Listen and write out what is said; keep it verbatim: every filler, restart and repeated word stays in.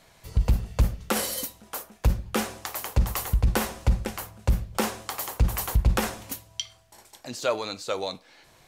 And so on and so on.